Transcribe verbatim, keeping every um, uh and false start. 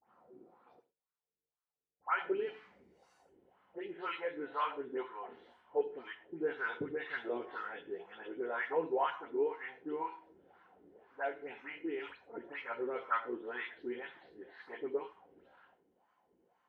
I believe things will get resolved in due course, hopefully. There's a reputation loss and everything, and because I don't want to go into that in detail. I think Anurag Thakur is very experienced, is capable.